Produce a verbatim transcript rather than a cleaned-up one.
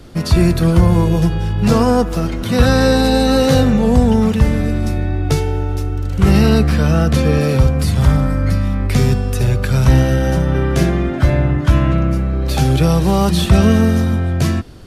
지도 너밖에 모르 내가 되었던 그때가 두려워져